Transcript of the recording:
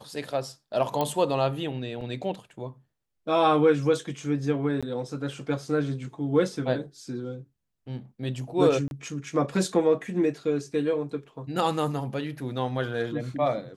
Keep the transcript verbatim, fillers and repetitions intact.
c'est crasse. Alors qu'en soi, dans la vie, on est, on est contre, tu vois. Ah ouais, je vois ce que tu veux dire. Ouais, on s'attache au personnage et du coup, ouais, c'est Ouais. vrai. C'est vrai. Mm. Mais du coup, Bah, euh, tu, tu, tu m'as presque convaincu de mettre euh, Skyler en top trois. non, non, non, pas du tout. Non, moi, je, je l'aime pas.